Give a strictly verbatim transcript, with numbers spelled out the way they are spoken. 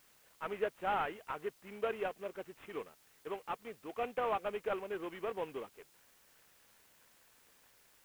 আমি যা চাই আগের তিনবারই আপনার কাছে ছিল না, এবং আপনি দোকানটাও আগামীকাল মানে রবিবার বন্ধ রাখেন।